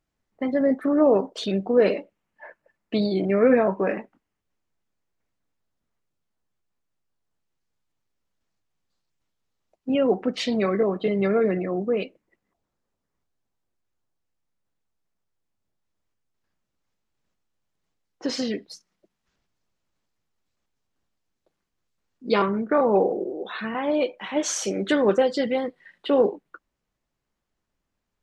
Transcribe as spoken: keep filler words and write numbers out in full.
但这边猪肉挺贵，比牛肉要贵。因为我不吃牛肉，我觉得牛肉有牛味。就是羊肉还还行，就是我在这边就